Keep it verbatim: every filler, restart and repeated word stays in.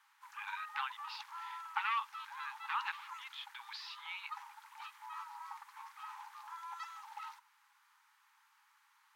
dans l'émission. Alors, dans la foulée du dossier...